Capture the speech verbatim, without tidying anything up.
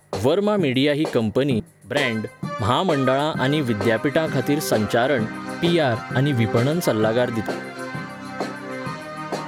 Verma media ही company, brand, म्हामंडळां आनी विद्यापिठां खातीर संचारण, पी आर आनी विपणन सल्लागार दिता.